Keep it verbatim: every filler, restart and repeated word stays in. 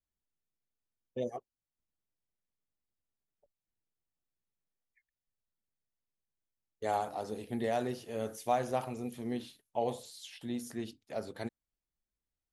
Ja. Ja, also ich bin dir ehrlich, äh, zwei Sachen sind für mich ausschließlich, also kann